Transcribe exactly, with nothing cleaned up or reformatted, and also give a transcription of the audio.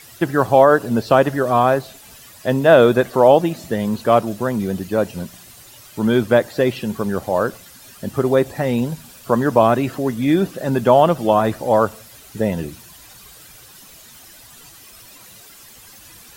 of your heart and the sight of your eyes, and know that for all these things God will bring you into judgment. Remove vexation from your heart, and put away pain from your body, for youth and the dawn of life are vanity.